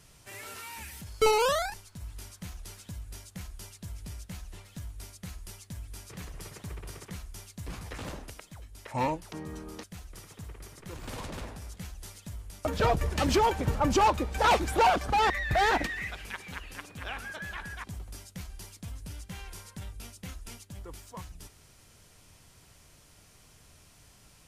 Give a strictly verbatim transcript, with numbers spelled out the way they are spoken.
Huh? I'm joking! I'm joking! I'm joking! Stop! Stop! Stop! The fuck?